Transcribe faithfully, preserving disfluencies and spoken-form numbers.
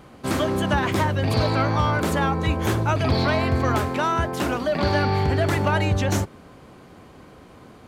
Look to the heavens with their arms out. The other prayed for a God to deliver them, and everybody just